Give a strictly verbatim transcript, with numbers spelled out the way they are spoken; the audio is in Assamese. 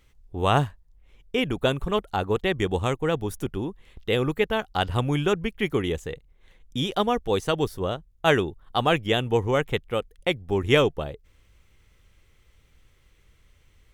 ৱাহ! এই দোকানখনত আগতে ব্যৱহাৰ কৰা বস্তুটো তেওঁলোকে তাৰ আধা মূল্যত বিক্ৰী কৰি আছে। ই আমাৰ পইচা বচোৱা আৰু আমাৰ জ্ঞান বঢ়োৱাৰ ক্ষেত্ৰত এক বঢ়িয়া উপায়।